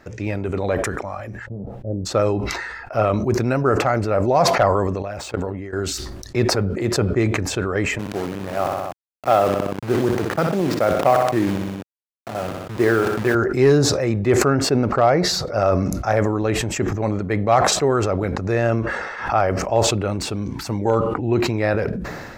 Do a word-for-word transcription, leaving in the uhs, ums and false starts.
at the end of an electric line. And so um, with the number of times that I've lost power over the last several years, it's a it's a big consideration for me now. Uh, the, with the companies I've talked to, uh, there there is a difference in the price. Um, I have a relationship with one of the big box stores. I went to them. I've also done some some work looking at it